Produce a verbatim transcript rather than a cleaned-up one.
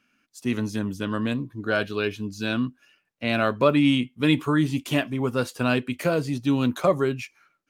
Steven Zim Zimmerman. Congratulations, Zim. And our buddy Vinny Parisi can't be with us tonight because he's doing coverage